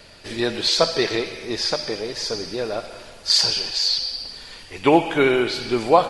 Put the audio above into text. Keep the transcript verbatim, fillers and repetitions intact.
Il vient de sapere, et sapere, ça veut dire la sagesse. Et donc, euh, de voir